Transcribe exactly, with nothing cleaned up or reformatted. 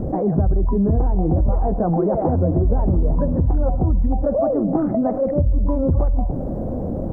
Изобретены ранее, поэтому я следую далее. Завершила суть, не трать против душ, накачать тебе не хватит.